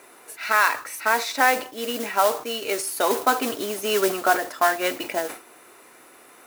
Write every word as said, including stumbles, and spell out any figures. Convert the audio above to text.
hacks. Hashtag eating healthy is so fucking easy when you got a Target, because